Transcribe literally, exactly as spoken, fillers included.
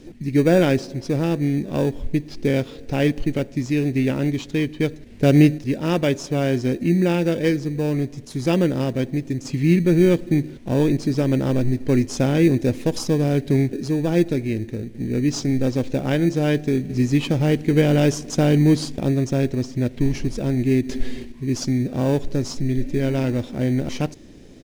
die Gewährleistung zu haben, auch mit der Teilprivatisierung, die ja angestrebt wird, damit die Arbeitsweise im Lager Elsenborn und die Zusammenarbeit mit den Zivilbehörden, auch in Zusammenarbeit mit Polizei und der Forstverwaltung, so weitergehen könnten. Wir wissen, dass auf der einen Seite die Sicherheit gewährleistet sein muss, auf der anderen Seite, was den Naturschutz angeht. Wir wissen auch, dass das Militärlager ein Schatz